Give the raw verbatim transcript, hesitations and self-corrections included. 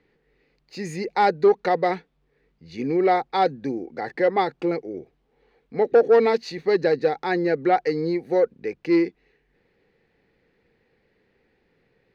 Tsizi ado kaba, dzinu la ado gake maklẽ o. Mɔkpɔkpɔ na tsi ƒe dzadza anye blaenyi vɔ ɖekɛ.